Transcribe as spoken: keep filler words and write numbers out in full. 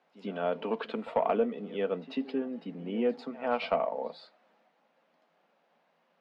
Diener drückten vor allem in ihren Titeln die Nähe zum Herrscher aus.